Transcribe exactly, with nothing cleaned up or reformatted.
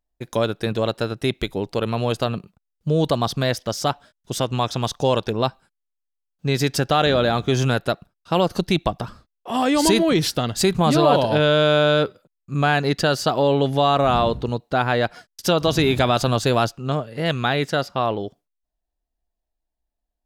koitettiin tuoda tätä tippikulttuuria. Mä muistan muutamassa mestassa, kun sä oot maksamassa kortilla, niin sit se tarjoilija on kysynyt, että haluatko tipata? Ah, joo, mä sit, muistan. Sit mä oon sellainen, että öö, mä en itse asiassa ollut varautunut tähän, ja sit se on tosi ikävää sanoa siinä vaiheessa, no en mä itse asiassa halua.